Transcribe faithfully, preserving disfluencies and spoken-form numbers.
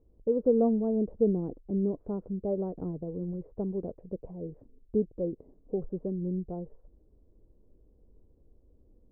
It was a long way into the night, and not far from daylight either, when we stumbled up to the cave. Did beat, horses and men both.